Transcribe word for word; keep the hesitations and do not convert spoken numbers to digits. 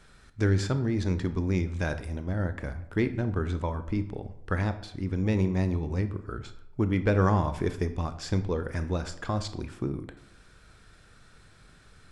There is some reason to believe that in America, great numbers of our people, perhaps even many manual laborers, would be better off if they bought simpler and less costly food.